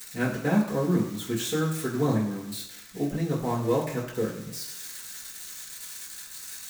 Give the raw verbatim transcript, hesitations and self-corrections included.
and at the back are rooms which served for dwelling rooms, opening upon well-kept gardens.